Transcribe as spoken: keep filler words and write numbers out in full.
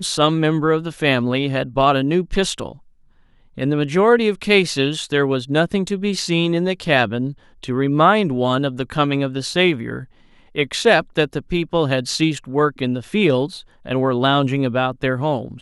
some member of the family had bought a new pistol. In the majority of cases, there was nothing to be seen in the cabin to remind one of the coming of the Savior, except that the people had ceased work in the fields and were lounging about their homes.